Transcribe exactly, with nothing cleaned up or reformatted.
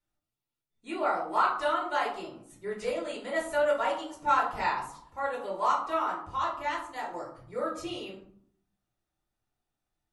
You are Locked On Vikings, your daily Minnesota Vikings podcast, part of the Locked On Podcast Network, your team